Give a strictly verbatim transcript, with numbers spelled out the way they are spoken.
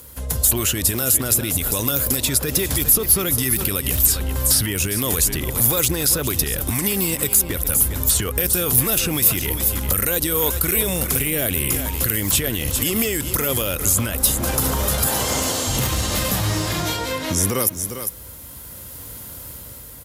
Слушайте нас на средних волнах на частоте пятьсот сорок девять килогерц. Свежие новости, важные события, мнения экспертов. Все это в нашем эфире. Радио Крым Реалии. Крымчане имеют право знать. Здравствуйте.